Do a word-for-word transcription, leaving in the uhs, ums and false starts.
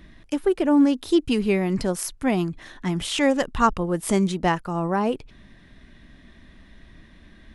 If we could only keep you here until spring, I am sure that Papa would send you back all right.